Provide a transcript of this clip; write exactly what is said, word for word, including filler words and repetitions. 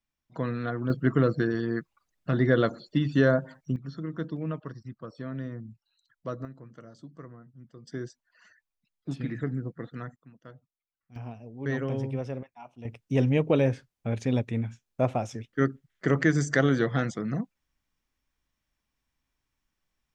con algunas películas de la Liga de la Justicia, incluso creo que tuvo una participación en Batman contra Superman, entonces utilizó Sí. el mismo personaje como tal. Ajá. Uno, pensé que Pero iba a ser Ben Affleck. ¿Y el mío cuál es? A ver si latinas. Está fácil. creo, creo que es Scarlett Johansson, ¿no?